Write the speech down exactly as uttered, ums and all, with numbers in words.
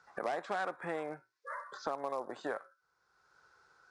If I try to ping someone over here,